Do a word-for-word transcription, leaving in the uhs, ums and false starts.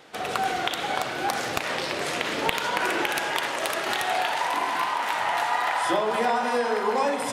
So we have a right